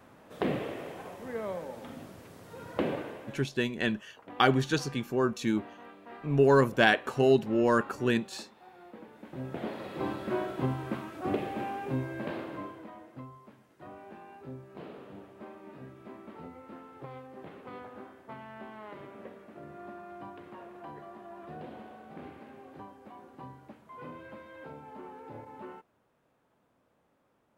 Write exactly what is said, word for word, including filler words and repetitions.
Interesting, and I was just looking forward to more of that Cold War Clint